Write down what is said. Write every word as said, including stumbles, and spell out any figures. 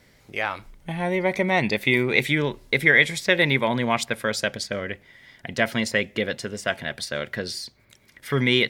Yeah. I highly recommend. If you if you if you're interested and you've only watched the first episode, I definitely say give it to the second episode, because for me